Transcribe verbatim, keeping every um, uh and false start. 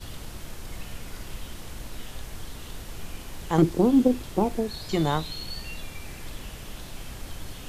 Антон Папа, стена.